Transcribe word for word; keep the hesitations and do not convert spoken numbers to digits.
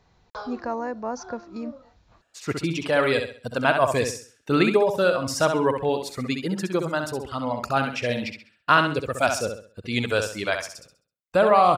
Nikolai Baskov и Strategic Area at the Met Office, the lead author on several reports from the Intergovernmental Panel on Climate Change, and a professor at the University of Exeter. There are